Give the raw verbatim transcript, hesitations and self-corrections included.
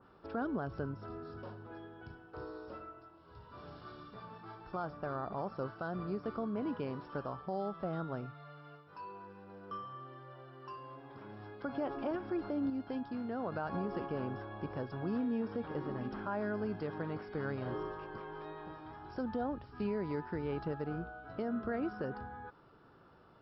drum lessons. Plus, there are also fun musical mini-games for the whole family. Forget everything you think you know about music games, because Wii Music is an entirely different experience. So don't fear your creativity, embrace it.